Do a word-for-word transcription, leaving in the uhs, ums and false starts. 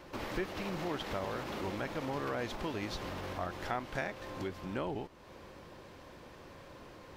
fifteen horsepower Omeka motorized pulleys are compact with no